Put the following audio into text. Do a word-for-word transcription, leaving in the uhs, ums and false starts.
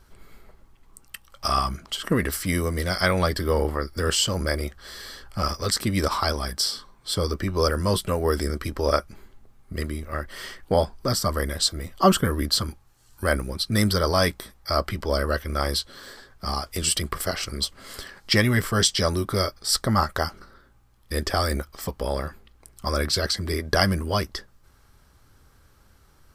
Um, just gonna read a few. I mean, I, I don't like to go over. There are so many. Uh, let's give you the highlights. So the people that are most noteworthy and the people that maybe are, well, that's not very nice of me. I'm just gonna read some random ones. Names that I like, uh, people I recognize, uh, interesting professions. January first, Gianluca Scamacca, an Italian footballer. On that exact same day, Diamond White.